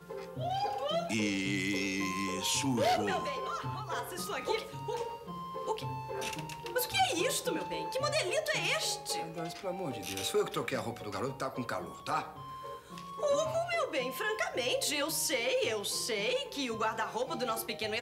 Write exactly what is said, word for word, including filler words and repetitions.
E sujo. Meu bem, ó, oh, isso aqui. O, o que? Mas o que é isto, meu bem? Que modelito é este? Mas, pelo amor de Deus, foi eu que troquei a roupa do garoto, tá com calor, tá? Hugo, meu bem, francamente, eu sei, eu sei que o guarda-roupa do nosso pequeno